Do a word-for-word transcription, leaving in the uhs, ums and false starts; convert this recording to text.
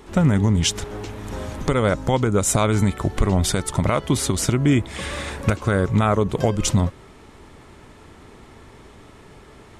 da nego ništa. Prva pobjeda saveznika u Prvom svjetskom ratu se u Srbiji, dakle, narod obično